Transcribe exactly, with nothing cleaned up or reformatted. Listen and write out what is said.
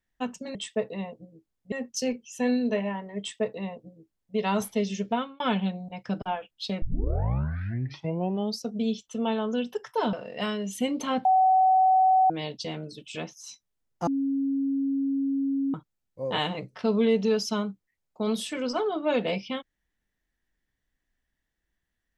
tatmin üç be- e, edecek. Senin de yani üç be- e, biraz tecrüben var. Hani ne kadar şey falan olsa bir ihtimal alırdık da yani senin tatmin vereceğimiz ücret. O, Yani kabul ediyorsan konuşuruz ama böyleyken